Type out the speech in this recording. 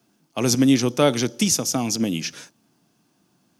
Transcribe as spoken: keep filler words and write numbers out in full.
Ale zmeníš ho tak, že ty sa sám zmeníš.